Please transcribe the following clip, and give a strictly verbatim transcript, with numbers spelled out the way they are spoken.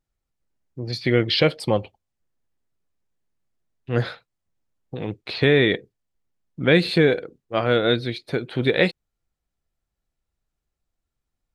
Ein richtiger Geschäftsmann. Okay. Welche, also ich tu dir echt